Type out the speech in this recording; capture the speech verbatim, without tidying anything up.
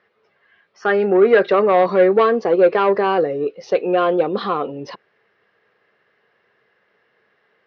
細妹約咗我去灣仔嘅交嘉里食晏飲下午茶。